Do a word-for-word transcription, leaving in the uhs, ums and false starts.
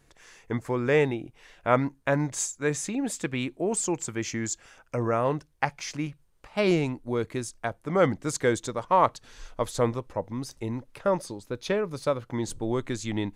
Mfuleni. Um, and there seems to be all sorts of issues around actually paying workers at the moment. This goes to the heart of some of the problems in councils. The chair of the South African Municipal Workers Union,